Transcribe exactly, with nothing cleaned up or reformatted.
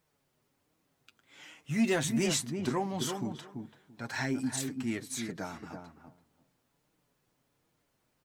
Judas wist drommels goed dat hij iets verkeerds gedaan had.